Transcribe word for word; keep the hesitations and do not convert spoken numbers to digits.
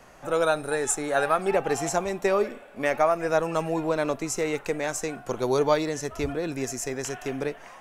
Otro gran re, sí. Además, mira, precisamente hoy me acaban de dar una muy buena noticia y es que me hacen, porque vuelvo a ir en septiembre, el dieciséis de septiembre,